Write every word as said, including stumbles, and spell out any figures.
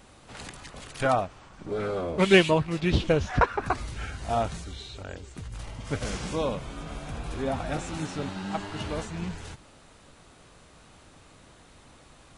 Tja. Oh, und nehmen auch nur dich fest. Ach du Scheiße. So. Ja, erste Mission abgeschlossen.